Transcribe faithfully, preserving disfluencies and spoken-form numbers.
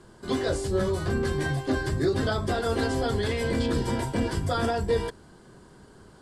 Educação, eu trabalho honestamente para defender.